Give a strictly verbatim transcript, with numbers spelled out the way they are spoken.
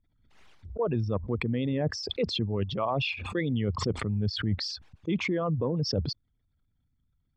What is up, Wikimaniacs? It's your boy Josh, bringing you a clip from this week's Patreon bonus episode.